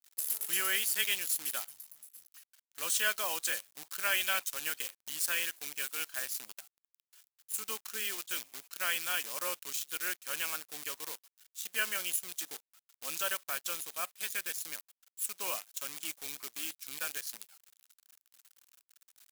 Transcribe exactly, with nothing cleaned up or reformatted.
브이오에이 세계뉴스입니다. 러시아가 어제 우크라이나 전역에 미사일 공격을 가했습니다. 수도 크이우 등 우크라이나 여러 도시들을 겨냥한 공격으로 십여 명이 숨지고 원자력 발전소가 폐쇄됐으며 수도와 전기 공급이 중단됐습니다.